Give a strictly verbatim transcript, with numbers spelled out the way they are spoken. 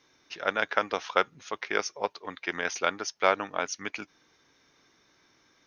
Anerkannter Fremdenverkehrsort und gemäß Landesplanung als Mittel